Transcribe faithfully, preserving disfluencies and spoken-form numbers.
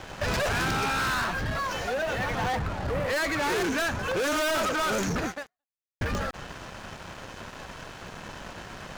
ايه يا جدعان ده؟